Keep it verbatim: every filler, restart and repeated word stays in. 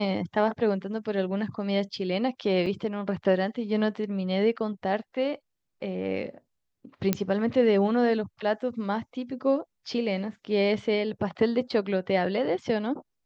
Me estabas preguntando por algunas comidas chilenas que viste en un restaurante y yo no terminé de contarte, eh, principalmente de uno de los platos más típicos chilenos, que es el pastel de choclo. ¿Te hablé de ese o no?